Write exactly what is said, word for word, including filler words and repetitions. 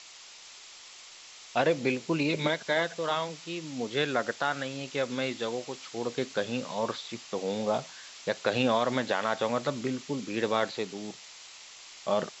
अरे बिल्कुल, ये मैं कह तो रहा हूँ कि मुझे लगता नहीं है कि अब मैं इस जगह को छोड़ के कहीं और शिफ्ट होऊंगा या कहीं और मैं जाना चाहूंगा, तब बिल्कुल भीड़ भाड़ से दूर। और